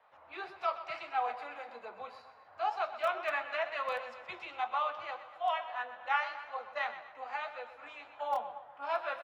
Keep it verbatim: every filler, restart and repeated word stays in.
You stop taking our children to the bush. Those of John Garang that they were speaking about here fought and died for them to have a free home, to have a